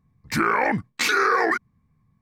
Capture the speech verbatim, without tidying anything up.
Down, kill!